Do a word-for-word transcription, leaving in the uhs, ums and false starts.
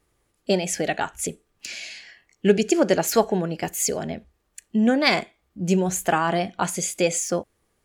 e nei suoi ragazzi. L'obiettivo della sua comunicazione non è dimostrare a se stesso